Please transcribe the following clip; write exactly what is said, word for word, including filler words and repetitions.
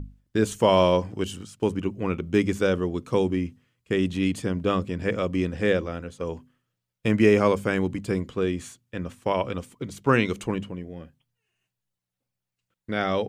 this fall, which was supposed to be one of the biggest ever with Kobe, K G, Tim Duncan uh, being the headliner. So N B A Hall of Fame will be taking place in the fall, in the, in the spring of twenty twenty-one. Now,